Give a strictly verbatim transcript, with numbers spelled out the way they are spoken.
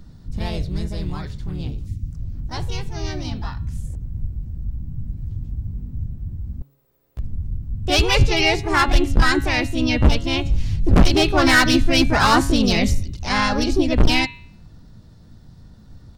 Today is Wednesday, March twenty-eighth. Let's see what's in the inbox. Big Miss Jiggers for helping sponsor our senior picnic. The picnic will now be free for all seniors. Uh, we just need a parent.